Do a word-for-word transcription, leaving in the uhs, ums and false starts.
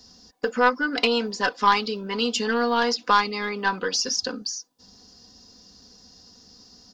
The program aims at finding many generalized binary number systems.